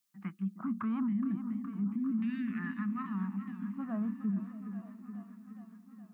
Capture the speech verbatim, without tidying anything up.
Tapis coupé même, et puis euh, avoir euh, quelque chose avec ce mot.